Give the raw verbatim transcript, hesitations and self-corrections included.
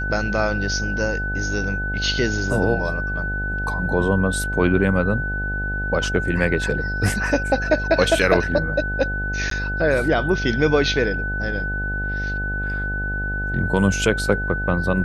Ben daha öncesinde izledim. İki kez izledim bu Oh. arada ben. Kanka o zaman spoiler yemeden başka filme geçelim. Boş ver o filmi. Aynen. Ya bu filmi boş verelim. Aynen. Film konuşacaksak bak ben sana